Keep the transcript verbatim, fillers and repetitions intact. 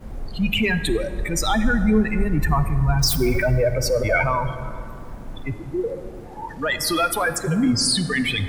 He can't do it, because I heard you and Andy talking last week on the episode about yeah. how it's good. Right, so that's why it's going to be super interesting.